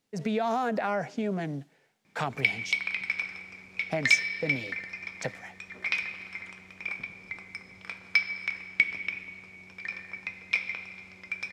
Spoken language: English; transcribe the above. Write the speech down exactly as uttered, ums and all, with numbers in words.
is beyond our human comprehension. Hence the need to pray.